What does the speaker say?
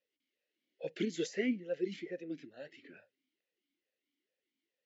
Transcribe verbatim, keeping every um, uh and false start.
Ho preso sei nella verifica di matematica.